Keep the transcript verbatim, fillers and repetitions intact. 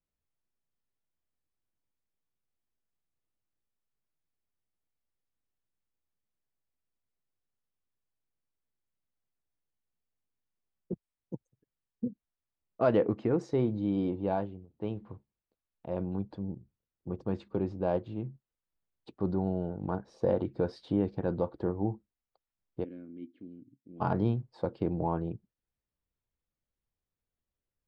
Olha, o que eu sei de viagem no tempo é muito, muito mais de curiosidade, tipo de um- uma série que eu assistia que era Doctor Who, que era meio que um, um alien, só que um alien.